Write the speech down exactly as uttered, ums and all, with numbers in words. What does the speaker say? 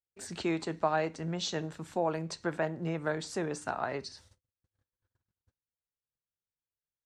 executed by Domitian for failing to prevent Nero's suicide.